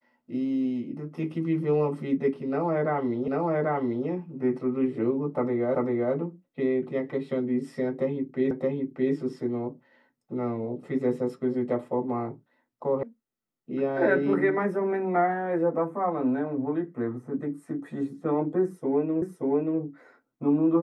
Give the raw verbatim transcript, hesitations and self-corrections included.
E eu tinha que viver uma vida que não era a minha, não era a minha dentro do jogo, tá ligado? Tá ligado? Porque tinha a questão de ser T R P, T R P se você não, não fizesse as coisas da forma correta. E É, porque aí, mais ou menos lá já tá falando, né? Um roleplay. Você tem que se fingir ser uma pessoa, não pessoa no, no mundo